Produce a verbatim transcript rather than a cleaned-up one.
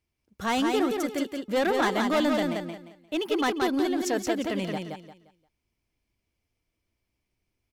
ഭയങ്കര ഉച്ചത്തിൽ വെറും അലങ്കോലം തന്നെ. എനിക്ക് മറ്റൊന്നിലും ശ്രദ്ധ കിട്ടണില്ല.